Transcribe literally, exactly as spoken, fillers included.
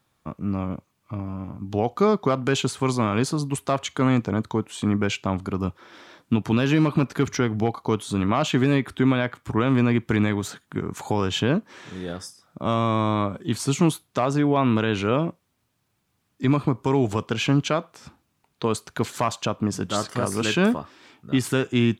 на а, блока, която беше свързана, нали, с доставчика на интернет, който си ни беше там в града. Но понеже имахме такъв човек в блока, който се занимаваше, винаги като има някакъв проблем, винаги при него се входеше. Yes. А, и всъщност тази лан мрежа имахме първо вътрешен чат, т.е. такъв фаст чат, мисля, че да, се казваше. Да. И, след, и